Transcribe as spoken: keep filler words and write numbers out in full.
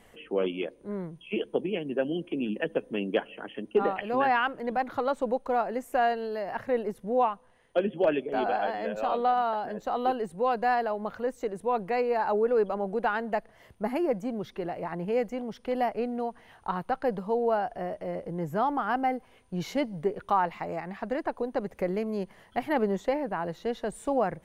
شويه مم. شيء طبيعي ان ده ممكن للاسف ما ينجحش. عشان كده اه اللي هو يا عم نبقى نخلصه بكره، لسه اخر الاسبوع، الاسبوع اللي جاي بقى ان شاء الله. ان شاء الله الاسبوع ده لو ما خلصش الاسبوع الجاي اوله يبقى موجود عندك. ما هي دي المشكله، يعني هي دي المشكله، انه اعتقد هو نظام عمل يشد ايقاع الحياه. يعني حضرتك وانت بتكلمني احنا بنشاهد على الشاشه صور